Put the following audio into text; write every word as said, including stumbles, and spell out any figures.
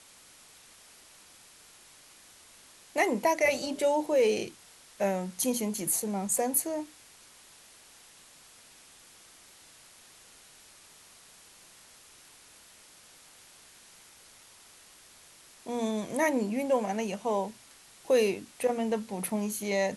那你大概一周会嗯、呃进行几次呢？三次？嗯，那你运动完了以后，会专门的补充一些